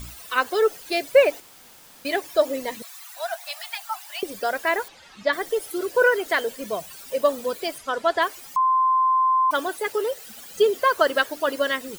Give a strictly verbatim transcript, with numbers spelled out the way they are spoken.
आगरु केबे विरक्त होई नाही मोर एमिते एक फ्रिज दरकार जहा कि सुरखुर रे चालुथिबो एवं मोते सर्वदा समस्या को नहीं चिंता करबा को पड़िबो नाही।